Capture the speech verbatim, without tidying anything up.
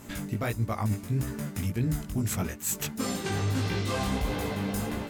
Die beiden Beamten blieben unverletzt.